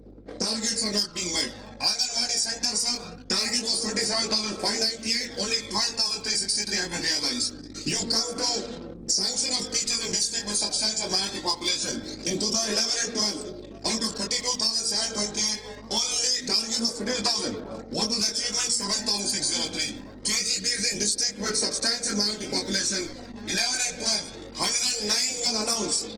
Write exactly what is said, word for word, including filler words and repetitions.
Targets are not being met. Anganwadi center, sir, target was twenty-seven thousand five hundred ninety-eight, only twelve thousand three hundred sixty-three have been realized. You come to sanction of teachers in district with substantial minority population. In two thousand eleven and twelve, out of thirty-two thousand seven hundred twenty-eight, only target was fifteen thousand. What was the achievement? seven thousand six hundred three. K G Bs in district with substantial minority population, eleven and twelve, one hundred nine were announced.